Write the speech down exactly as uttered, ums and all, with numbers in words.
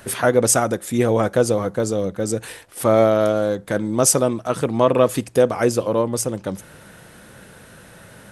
في حاجة بساعدك فيها، وهكذا وهكذا وهكذا. فكان مثلا آخر مرة في كتاب عايز أقراه مثلا كان